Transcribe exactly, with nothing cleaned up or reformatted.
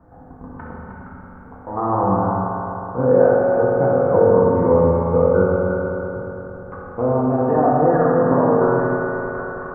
Um, but yeah, that's kind of an overview on the sucker. Um, now down here on the motor,